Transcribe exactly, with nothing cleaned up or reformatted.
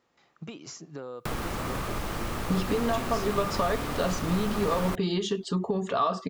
Ich bin davon überzeugt, dass wie die europäische Zukunft ausgestaltet